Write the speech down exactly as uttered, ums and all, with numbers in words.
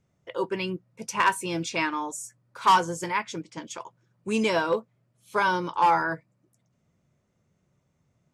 opening potassium channels causes an action potential. We know from our